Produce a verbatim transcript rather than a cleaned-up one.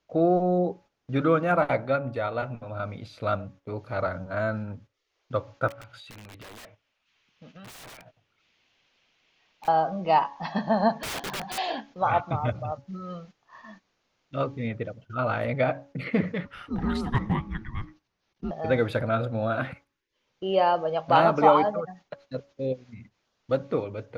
Ku judulnya Ragam Jalan Memahami Islam, itu karangan dokter Vaksin Wijaya. Mhm. Eh, enggak, maaf, maaf, maaf. Hmm. Oke, tidak masalah ya Kak. Perpustakaan banyak kan. Kita nggak bisa kenal semua. Iya, banyak Nah, banget beliau itu soalnya. satu betul, betul.